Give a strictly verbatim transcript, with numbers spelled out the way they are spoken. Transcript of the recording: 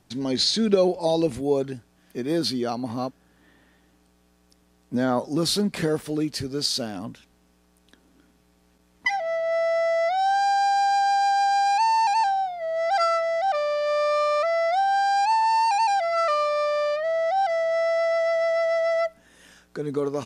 My pseudo olive wood. It is a Yamaha. Now listen carefully to this sound. Going to go to the